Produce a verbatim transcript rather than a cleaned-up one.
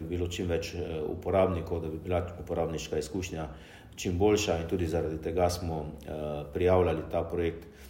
bilo čim več uporabnikov, da bi bila uporabniška izkušnja čim boljša in tudi zaradi tega smo prijavljali ta projekt